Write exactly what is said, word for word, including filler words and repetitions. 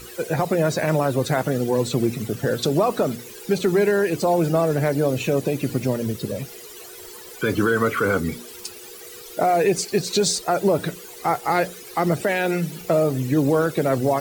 helping us analyze what's happening in the world so we can prepare. So welcome, Mister Ritter. It's always an honor to have you on the show. Thank you for joining me today. Thank you very much for having me. Uh, it's it's just, uh, look, I, I, I'm a fan of your work, and I've watched